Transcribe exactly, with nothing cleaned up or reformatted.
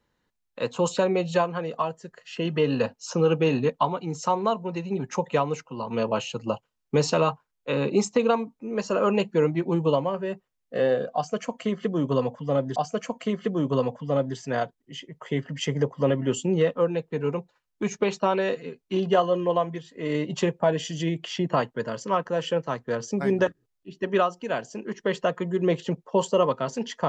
E, sosyal medyanın hani artık şey belli, sınırı belli ama insanlar bunu dediğin gibi çok yanlış kullanmaya başladılar. Mesela e, Instagram mesela örnek veriyorum bir uygulama ve e, aslında çok keyifli bir uygulama kullanabilirsin. Aslında çok keyifli bir uygulama kullanabilirsin eğer keyifli bir şekilde kullanabiliyorsun. Niye? Örnek veriyorum. üç beş tane e, ilgi alanının olan bir e, içerik paylaşıcı kişiyi takip edersin. Arkadaşlarını takip edersin. Aynen. Günde işte biraz girersin. üç beş dakika gülmek için postlara bakarsın çıkar.